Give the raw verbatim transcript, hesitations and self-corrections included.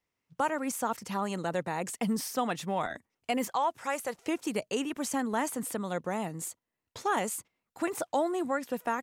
buttery soft Italian leather bags, and so much more. And is all priced at fifty to eighty percent less than similar brands. Plus, Quince only works with factories